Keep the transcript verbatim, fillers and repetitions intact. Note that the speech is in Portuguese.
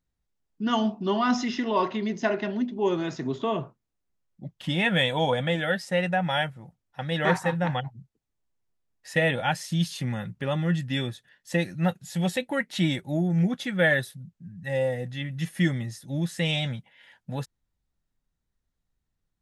Não, não assisti Loki. Me disseram que é muito boa, né? Você gostou? O quê, velho? Ô, é a melhor série da Marvel. A melhor série da Marvel. Sério, assiste, mano. Pelo amor de Deus. Cê- na- se você curtir o multiverso é, de, de filmes, o U C M,